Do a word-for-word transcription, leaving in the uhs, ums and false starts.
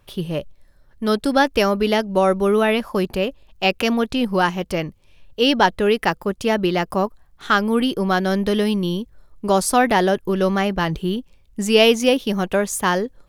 সাক্ষীহে নতুবা তেওঁবিলাক বৰবৰুৱাৰে সৈতে একেমতি হোৱাহেঁতেন এই বাতৰি কাকতীয়া বিলাকক সাঙুৰি উমানন্দলৈ নি গছৰ ডালত ওলোমাই বান্ধি জীয়াই জীয়াই সিহঁতৰ ছাল